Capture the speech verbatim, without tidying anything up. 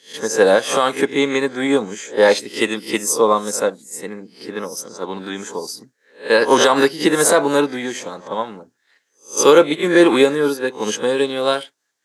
Mesela şu an köpeğim beni duyuyormuş. Veya işte kedim, kedisi olan mesela senin kedin olsa mesela bunu duymuş olsun. E, o camdaki kedi mesela bunları duyuyor şu an, tamam mı? Sonra bir gün böyle uyanıyoruz ve konuşmayı öğreniyorlar.